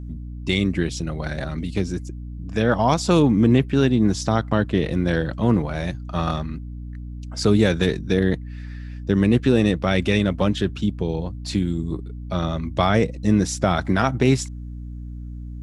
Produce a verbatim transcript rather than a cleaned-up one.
dangerous in a way, um, because it's they're also manipulating the stock market in their own way. Um, so yeah, they're they're they're manipulating it by getting a bunch of people to um, buy in the stock, not based